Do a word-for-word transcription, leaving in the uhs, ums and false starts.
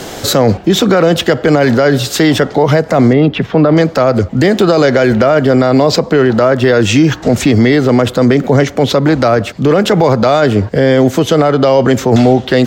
Isso garante que a penalidade seja corretamente fundamentada. Dentro da legalidade, a nossa prioridade é agir com firmeza, mas também com responsabilidade. Durante a abordagem, eh, o funcionário da obra informou que a